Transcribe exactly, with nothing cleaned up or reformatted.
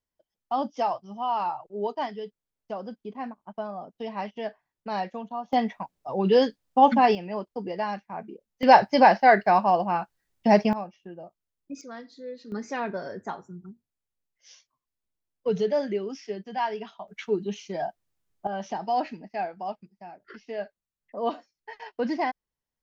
然后脚的话，我感觉脚的皮太麻烦了，所以还是买中超现成的。我觉得包出来也没有特别大的差别，这把这把馅儿调好的话，就还挺好吃的。你喜欢吃什么馅儿的饺子吗？我觉得留学最大的一个好处就是，呃，想包什么馅儿包什么馅儿，就是我我之前